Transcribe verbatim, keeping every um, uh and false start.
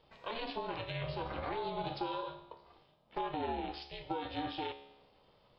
I just wanted to give something really, really top. Had a Steve Vai juice